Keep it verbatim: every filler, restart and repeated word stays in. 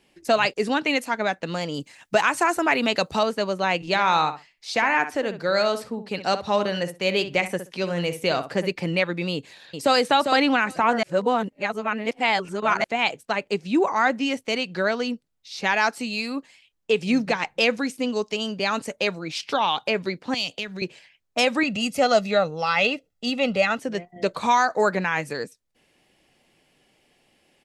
So like, it's one thing to talk about the money, but I saw somebody make a post that was like, y'all, shout out to the girls who can uphold an aesthetic. That's a skill in itself, because it can never be me. So it's so funny when I saw that. Facts. Like, if you are the aesthetic girly, shout out to you. If you've got every single thing down to every straw, every plant, every every detail of your life, even down to the, the car organizers.